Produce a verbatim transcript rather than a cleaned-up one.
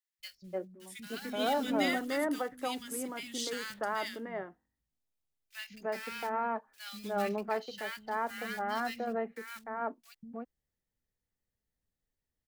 Mesmo. Fica um clima, Aham. né? Vai né? ficar um Vai ficar um clima assim clima meio assim meio chato, chato, né? né? Vai Vai ficar. ficar. Não, não vai Não, não ficar vai ficar chato chato nada, vai nada, vai ficar ficar muito. muito